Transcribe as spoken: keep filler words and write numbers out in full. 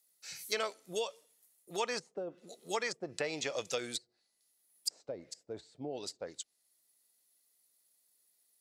You know, what, what, is the, what is the danger of those states, those smaller states?